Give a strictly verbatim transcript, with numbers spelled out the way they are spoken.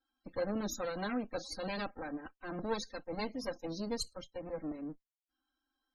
i que d'una sola nau i capçalera plana, amb dues capelletes afegides posteriorment.